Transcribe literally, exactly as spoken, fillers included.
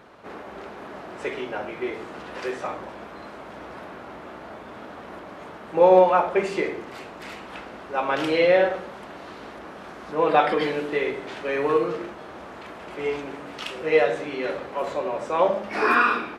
ce qui est arrivé récemment. M'ont apprécié la manière dont la communauté créole fait réagir en son ensemble